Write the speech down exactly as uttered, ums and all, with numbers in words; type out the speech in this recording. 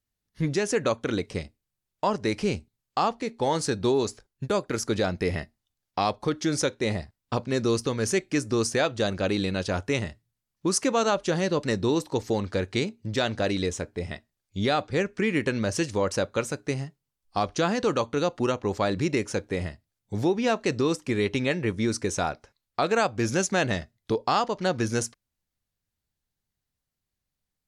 जैसे डॉक्टर लिखें और देखें आपके कौन से दोस्त डॉक्टर्स को जानते हैं। आप खुद चुन सकते हैं अपने दोस्तों में से किस दोस्त से आप जानकारी लेना चाहते हैं। उसके बाद आप चाहें तो अपने दोस्त को फोन करके जानकारी ले सकते हैं या फिर प्री रिटन मैसेज व्हाट्सएप कर सकते हैं। आप चाहें तो डॉक्टर का पूरा प्रोफाइल भी देख सकते हैं, वो भी आपके दोस्त की रेटिंग एंड रिव्यूज के साथ। अगर आप बिजनेसमैन हैं तो आप अपना बिजनेस